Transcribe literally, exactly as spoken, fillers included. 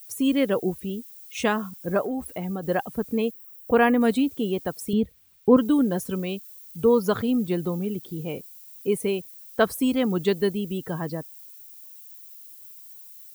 तफसीर रऊफ़ी शाह रऊफ़ अहमद रअफ़त ने कुरान मजीद की ये तफसीर उर्दू नस्र में दो ज़ख़ीम जिल्दों में लिखी है। इसे तफसीर मुजद्ददी भी कहा जाता है।